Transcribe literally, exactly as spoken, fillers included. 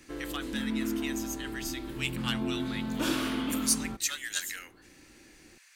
if I'm betting against Kansas every single week, I will make money. It was like two years ago.